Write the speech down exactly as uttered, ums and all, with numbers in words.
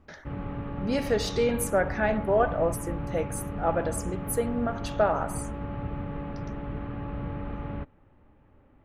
Wir verstehen zwar kein Wort aus dem Text, aber das Mitsingen macht Spaß.